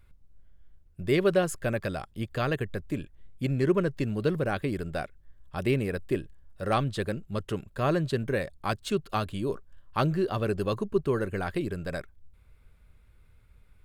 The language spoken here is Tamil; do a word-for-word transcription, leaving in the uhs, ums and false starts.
தேவதாஸ் கனகலா இக்காலகட்டத்தில் இந்நிறுவனத்தின் முதல்வராக இருந்தார், அதே நேரத்தில் ராம்ஜகன் மற்றும் காலஞ்சென்ற அச்யுத் ஆகியோர் அங்கு அவரது வகுப்புத் தோழர்களாக இருந்தனர்.